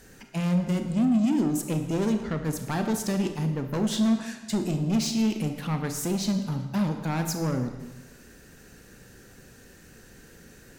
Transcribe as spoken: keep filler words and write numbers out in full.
and that you use a daily purpose Bible study and devotional to initiate a conversation about God's Word.